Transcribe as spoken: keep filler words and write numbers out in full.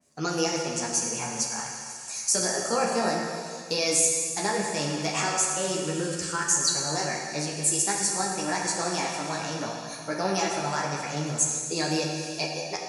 among the other things, obviously, that we have in this product. So the chlorophyllin is another thing that helps aid remove toxins from the liver. As you can see, it's not just one thing. We're not just going at it from one angle. We're going at it from a lot of different angles. You know, the it, it,